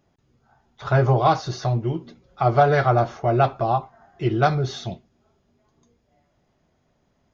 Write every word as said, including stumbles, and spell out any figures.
Très voraces sans doute, avalèrent à la fois l'appât et l'hameçon.